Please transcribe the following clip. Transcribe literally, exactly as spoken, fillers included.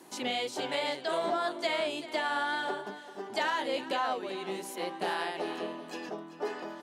しめしめと思っていた誰かを許せたり